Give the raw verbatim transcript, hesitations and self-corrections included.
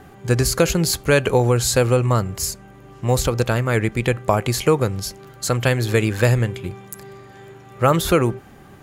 The discussion spread over several months. Most of the time I repeated party slogans, sometimes very vehemently. Ram Swaroop,